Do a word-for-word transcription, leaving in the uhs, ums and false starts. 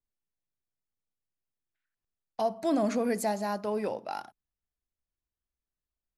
哦，不能说是家家都有吧？